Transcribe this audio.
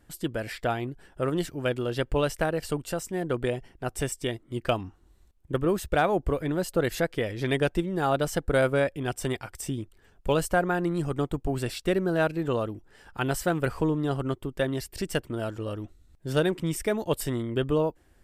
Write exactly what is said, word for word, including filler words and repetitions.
Bernstein rovněž uvedl, že Polestar je v současné době na cestě nikam. Dobrou zprávou pro investory však je, že negativní nálada se projevuje i na ceně akcí. Polestar má nyní hodnotu pouze čtyři miliardy dolarů a na svém vrcholu měl hodnotu téměř třicet miliard dolarů. Vzhledem k nízkému ocenění by bylo